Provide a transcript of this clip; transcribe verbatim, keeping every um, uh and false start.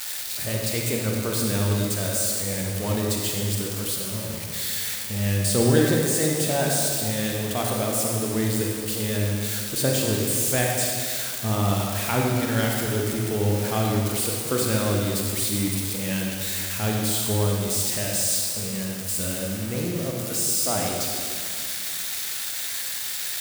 had taken a personality test and wanted to change their personality. And so we're going to take the same test, and we'll talk about some of the ways that you can essentially affect uh, how you interact with other people, how your pers- personality is perceived, and how you score on these tests. And the name of the site